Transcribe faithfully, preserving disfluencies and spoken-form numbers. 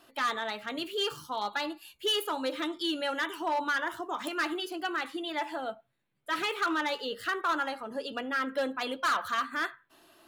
การอะไรคะนี่พี่ขอไปนี่พี่ส่งไปทั้งอีเมลนะโทรมาแล้วเขาบอกให้มาที่นี่ฉันก็มาที่นี่แล้วเธอจะให้ทำอะไรอีกขั้นตอนอะไรของเธออีกมันนานเกินไปหรือเปล่าคะฮะ